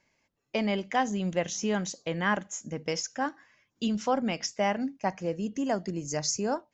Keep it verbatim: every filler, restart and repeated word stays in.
En el cas d'inversions en arts de pesca, informe extern que acrediti la utilització